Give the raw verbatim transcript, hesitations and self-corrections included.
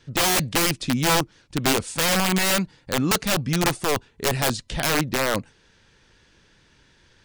Dad gave to you to be a family man, and look how beautiful it has carried down.